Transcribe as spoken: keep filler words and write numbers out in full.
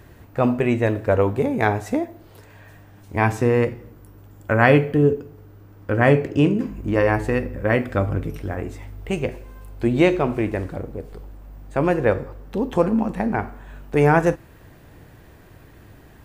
Comparison करोगे यहाँ से यहाँ से राइट राइट इन या यहाँ से राइट कवर के खिलाड़ी से, ठीक है। तो ये कंपैरिजन करोगे तो समझ रहे हो, तो थोड़े बहुत है ना। तो यहाँ से